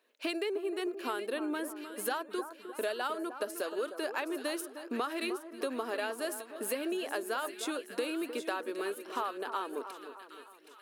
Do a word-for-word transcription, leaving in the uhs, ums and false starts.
ہیٚنٛدٮ۪ن ہٕنٛدٮ۪ن خانٛدرن منٛز ذاتُک رلاونُک تصوُر تہٕ امہِ دٔسۍ مہرِنۍ تہٕ مہرازس ذہنی عذاب چھُ دوٚیمہِ کِتابہِ منٛز ہاونہٕ آمُت۔